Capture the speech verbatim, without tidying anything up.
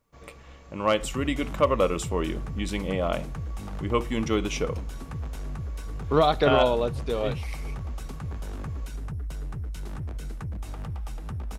and writes really good cover letters for you using A I. We hope you enjoy the show. Rock and uh, roll, let's do it.